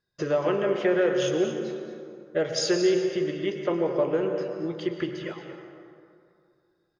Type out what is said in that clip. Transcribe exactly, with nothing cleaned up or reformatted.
Daɣen, amek ara rzunt ar tsanayt tilellit tamaḍalent Wikipidya.